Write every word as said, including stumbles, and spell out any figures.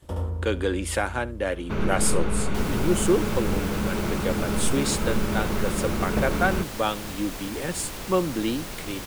Kegelisahan dari Brussels menyusul pengumuman pejabat Swiss tentang kesepakatan Bank U B S membeli kredit